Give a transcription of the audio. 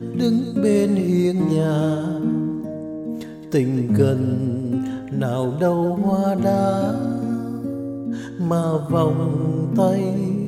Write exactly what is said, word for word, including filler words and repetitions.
đứng bên hiên nhà, tình cần nào đâu hoa đá mà vòng tay